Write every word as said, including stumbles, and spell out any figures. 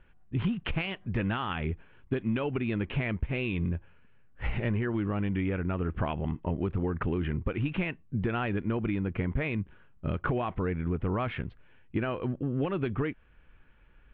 He can't deny that nobody in the campaign, and here we run into yet another problem with the word collusion, but he can't deny that nobody in the campaign uh, cooperated with the Russians. You know, one of the great